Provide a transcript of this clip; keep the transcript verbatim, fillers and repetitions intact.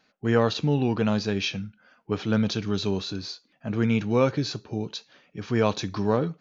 We are a small organization with limited resources, and we need workers' support if we are to grow